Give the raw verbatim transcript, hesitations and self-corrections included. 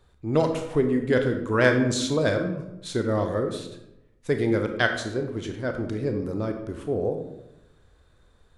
"Not when you get a grand slam," said our host, thinking of an accident which had happened to him the night before.